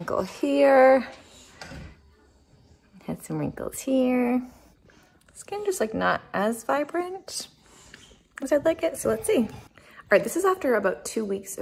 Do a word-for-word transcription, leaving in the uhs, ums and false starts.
Wrinkle here. Had some wrinkles here. Skin just like not as vibrant as I'd like it, so let's see. All right, this is after about two weeks